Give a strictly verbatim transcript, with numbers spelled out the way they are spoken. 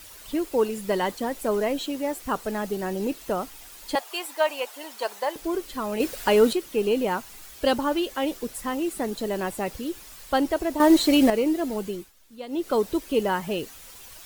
राखीव पोलीस दलाच्या चौऱ्याऐंशीव्या स्थापना दिनानिमित्त छत्तीसगड येथील जगदलपूर छावणीत आयोजित केलेल्या प्रभावी आणि उत्साही संचलनासाठी पंतप्रधान श्री नरेंद्र मोदी यांनी कौतुक केलं आहे।